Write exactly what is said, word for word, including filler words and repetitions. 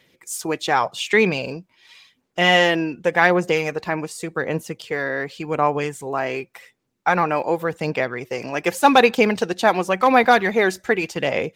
switch out streaming. And the guy I was dating at the time was super insecure. He would always like, I don't know, overthink everything. Like if somebody came into the chat and was like, oh my God, your hair is pretty today.